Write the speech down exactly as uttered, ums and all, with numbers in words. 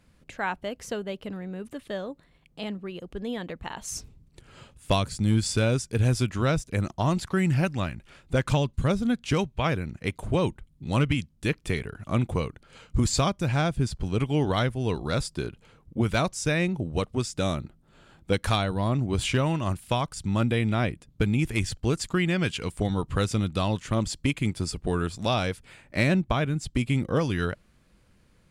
traffic so they can remove the fill and reopen the underpass. Fox News says it has addressed an on-screen headline that called President Joe Biden a, quote, wannabe dictator, unquote, who sought to have his political rival arrested without saying what was done. The chyron was shown on Fox Monday night beneath a split-screen image of former President Donald Trump speaking to supporters live and Biden speaking earlier